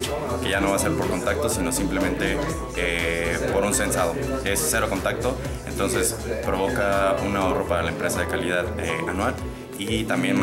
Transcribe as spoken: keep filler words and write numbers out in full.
que ya no va a ser por contacto, sino simplemente eh, por un sensado. Es cero contacto, entonces provoca un ahorro para la empresa de calidad eh, anual y también